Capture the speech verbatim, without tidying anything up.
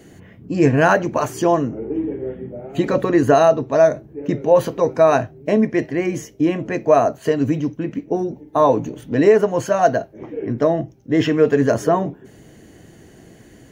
e Rádio Passione fica autorizado para que possa tocar M P três e M P quatro, sendo videoclipe ou áudios. Beleza, moçada? Então, deixa minha autorização.